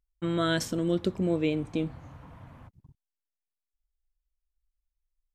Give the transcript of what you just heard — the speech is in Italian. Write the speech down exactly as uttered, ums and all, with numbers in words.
ma sono molto commoventi.